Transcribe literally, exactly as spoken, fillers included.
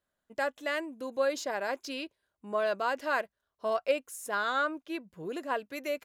टांतल्यान Dubai शाराची मळबाधार हो एक सामकी भूल घालपी देख